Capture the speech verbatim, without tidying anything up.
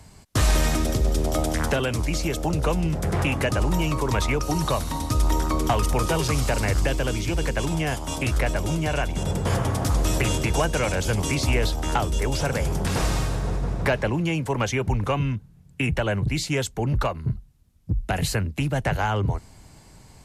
telenotícies punt com i catalunya informació punt com. Els portals d'internet de Televisió de Catalunya i Catalunya Ràdio. vint-i-quatre hores de notícies al teu servei. catalunya informació punt com i telenotícies punt com. Per sentir bategar el món.